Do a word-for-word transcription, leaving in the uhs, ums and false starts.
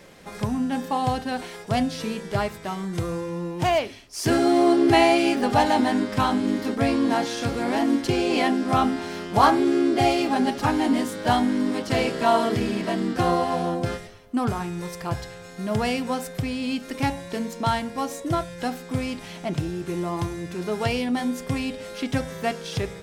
Moaned and fought her when she dived down low. Hey! Soon may the wellerman come to bring us sugar and tea and rum. One day when the tonguing is done, we take our leave and go. No line was cut, no way was freed. The captain's mind was not of greed, and he belonged to the whaleman's creed. She took that ship